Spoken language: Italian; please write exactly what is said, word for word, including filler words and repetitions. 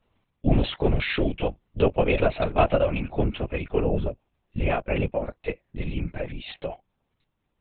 Uno sconosciuto, dopo averla salvata da un incontro pericoloso, le apre le porte dell'imprevisto.